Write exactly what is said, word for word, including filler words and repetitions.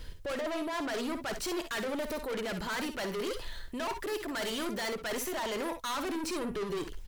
పొడవైన మరియు పచ్చని అడవులతో కూడిన భారీ పందిరి నోక్రెక్ మరియు దాని పరిసరాలను ఆవరించి ఉంటుంది.